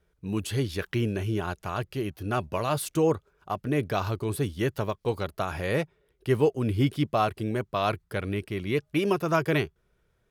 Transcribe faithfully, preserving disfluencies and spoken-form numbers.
مجھے یقین نہیں آتا کہ اتنا بڑا اسٹور اپنے گاہکوں سے یہ توقع کرتا ہے کہ وہ انہی کی پارکنگ میں پارک کرنے کے لیے قیمت ادا کریں۔